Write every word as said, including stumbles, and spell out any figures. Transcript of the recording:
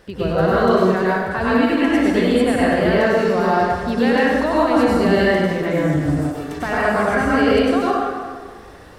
A vivir una experiencia de realidad virtual y ver cómo es la sociedad del entretenimiento. Para conversar de esto,